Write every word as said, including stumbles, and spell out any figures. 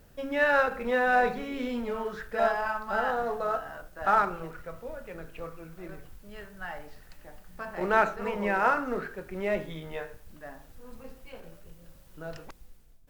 Меня, княгинюшка, мало. Аннушка, Потина, к черту сбили. Не знаешь, как. Погоди, у нас ныне Аннушка, княгиня. Да. Вы бы спели. Надо.